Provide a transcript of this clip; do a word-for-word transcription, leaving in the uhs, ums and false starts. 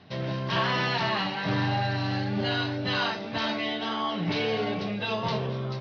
I knock, knock, knocking on heaven's door.